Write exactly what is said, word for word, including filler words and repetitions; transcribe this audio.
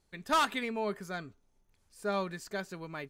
can talk anymore because I'm so disgusted with my